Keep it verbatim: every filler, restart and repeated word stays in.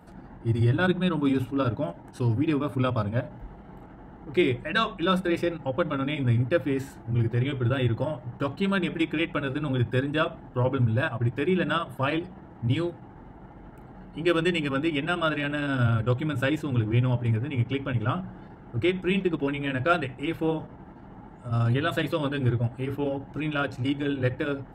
இது எல்லாருக்குமே ரொம்ப யூஸ்ஃபுல்லாக இருக்கும். ஸோ வீடியோவை ஃபுல்லாக பாருங்கள். ஓகே, Adobe Illustration ஓப்பன் பண்ணோன்னே இந்த இன்டர்ஃபேஸ் உங்களுக்கு தெரியும், இப்படி தான் இருக்கும். டாக்குமெண்ட் எப்படி கிரியேட் பண்ணுறதுன்னு உங்களுக்கு தெரிஞ்சால் ப்ராப்ளம் இல்லை. அப்படி தெரியலன்னா ஃபைல், நியூ, இங்கே வந்து நீங்கள் வந்து என்ன மாதிரியான டாக்குமெண்ட் சைஸ் உங்களுக்கு வேணும் அப்படிங்கிறது நீங்கள் கிளிக் பண்ணிக்கலாம். ஓகே, பிரிண்ட்டுக்கு போனீங்கன்னாக்கா அந்த ஏ ஃபோர் எல்லா சைஸும் வந்து இங்கே இருக்கும். A four, print large, legal, letter,